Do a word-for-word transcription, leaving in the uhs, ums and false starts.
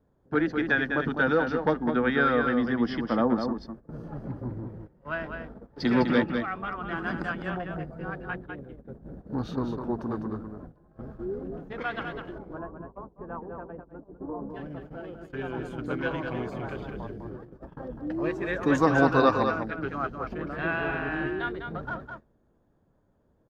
Police qui était avec moi tout à l'heure, je crois que vous devriez réviser vos chiffres à la hausse. Ouais. S'il vous plaît. On est à l'intérieur et c'est à craquer. C'est pas grave. Voilà, je pense que la route va être... C'est ceux d'Amérique qui sont cachés. Oui, c'est les... C'est ça, on va la prochaine. Non, mais...